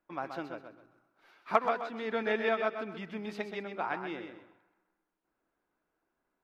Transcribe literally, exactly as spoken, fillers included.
마찬가지입니다. 하루아침에 이런 엘리야 같은 믿음이 생기는 거 아니에요.